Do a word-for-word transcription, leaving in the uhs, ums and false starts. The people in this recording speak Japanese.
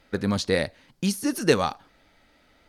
れてまして、一説では